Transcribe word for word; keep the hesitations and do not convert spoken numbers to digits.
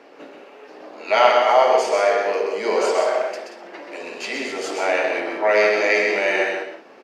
not our sight, but your sight. In Jesus' name we pray, amen.